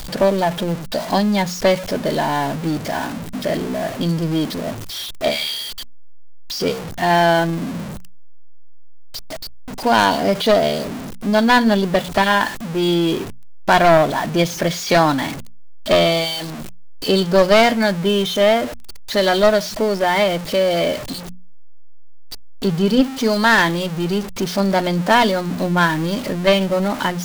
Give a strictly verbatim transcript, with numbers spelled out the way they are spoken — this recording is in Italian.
controlla tutto, ogni aspetto della vita dell'individuo. E, sì, um, qua cioè non hanno libertà di parola, di espressione. E il governo dice, cioè la loro scusa è che i diritti umani, i diritti fondamentali umani vengono